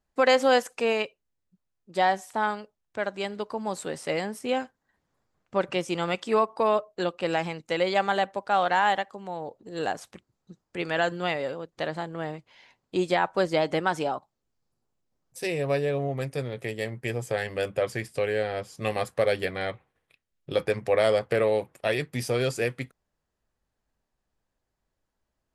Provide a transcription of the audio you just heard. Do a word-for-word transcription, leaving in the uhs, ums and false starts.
Por eso es que ya están perdiendo como su esencia, porque si no me equivoco, lo que la gente le llama la época dorada era como las pr- primeras nueve o tres a nueve, y ya pues ya es demasiado. Sí, va a llegar un momento en el que ya empiezas a inventarse historias nomás para llenar la temporada, pero hay episodios épicos